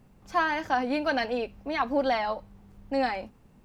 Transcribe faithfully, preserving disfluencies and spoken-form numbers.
ใช่ค่ะยิ่งกว่านั้นอีกไม่อยากพูดแล้วเหนื่อย